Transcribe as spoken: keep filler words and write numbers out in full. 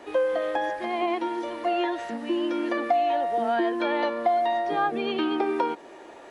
Spins the wheel, swings the wheel while their foot's stirring.